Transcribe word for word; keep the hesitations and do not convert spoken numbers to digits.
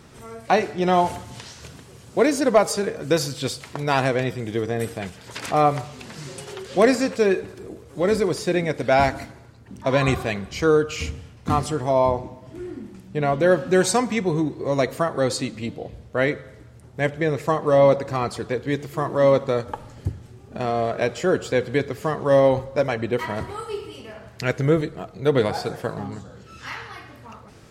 I, you know, what is it about sitting? This is just not have anything to do with anything. Um, what is it to? What is it with sitting at the back of anything? Church, concert hall. You know, there there are some people who are like front row seat people, right? They have to be in the front row at the concert. They have to be at the front row at the uh, at church. They have to be at the front row. That might be different. At the movie theater. At the movie, uh, nobody likes to sit in the front row.